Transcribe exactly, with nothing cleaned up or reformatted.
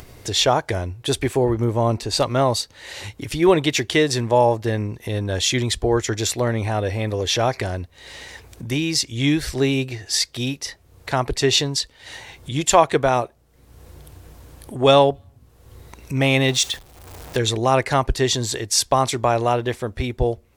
the shotgun, just before we move on to something else, if you want to get your kids involved in, in uh, shooting sports or just learning how to handle a shotgun, these youth league skeet competitions, you talk about well managed. There's a lot of competitions. It's sponsored by a lot of different people.